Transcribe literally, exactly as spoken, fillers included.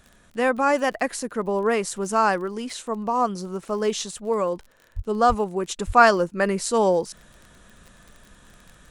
Thereby that execrable race was I released from bonds of the fallacious world, the love of which defileth many souls.